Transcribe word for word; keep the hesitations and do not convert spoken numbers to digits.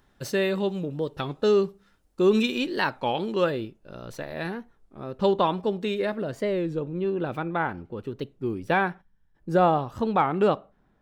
C hôm mùng một tháng tư cứ nghĩ là có người uh, sẽ uh, thâu tóm công ty ép lờ xê giống như là văn bản của chủ tịch gửi ra. Giờ không bán được